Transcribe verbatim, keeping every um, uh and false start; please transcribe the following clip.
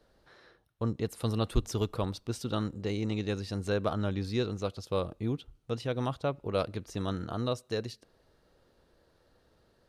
und jetzt von so einer Tour zurückkommst, bist du dann derjenige, der sich dann selber analysiert und sagt, das war gut, was ich ja gemacht habe? Oder gibt es jemanden anders, der dich